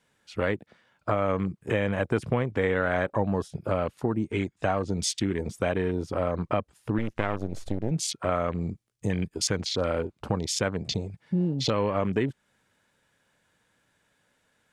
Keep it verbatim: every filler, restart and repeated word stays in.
right? Um, and at this point, they are at almost uh, forty-eight thousand students. That is um, up three thousand students um, in since uh, twenty seventeen. Mm. So um, they've